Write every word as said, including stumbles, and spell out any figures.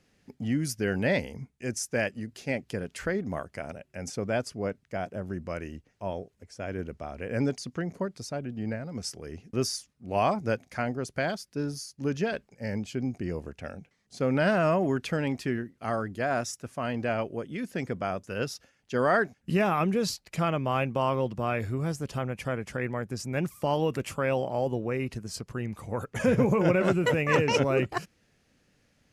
use their name. It's that you can't get a trademark on it. And so that's what got everybody all excited about it. And the Supreme Court decided unanimously this law that Congress passed is legit and shouldn't be overturned. So now we're turning to our guest to find out what you think about this. Gerard? Yeah, I'm just kind of mind-boggled by who has the time to try to trademark this and then follow the trail all the way to the Supreme Court, whatever the thing is. Like,